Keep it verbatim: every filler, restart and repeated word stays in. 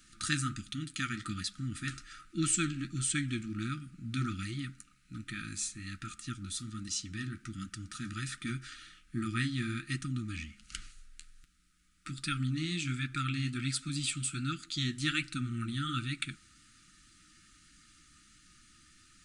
très importante car elle correspond en fait au seuil, au seuil de douleur de l'oreille. Donc euh, c'est à partir de cent vingt décibels pour un temps très bref que l'oreille euh, est endommagée. Pour terminer, je vais parler de l'exposition sonore qui est directement en lien avec